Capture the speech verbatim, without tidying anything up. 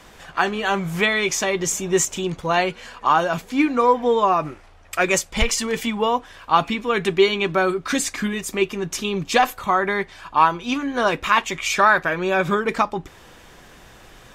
I mean, I'm very excited to see this team play. Uh, a few notable, um, I guess, picks, if you will. Uh, people are debating about Chris Kunitz making the team, Jeff Carter, um, even uh, like Patrick Sharp. I mean, I've heard a couple